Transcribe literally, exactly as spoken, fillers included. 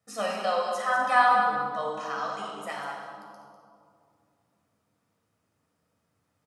隧道參加緩步跑練習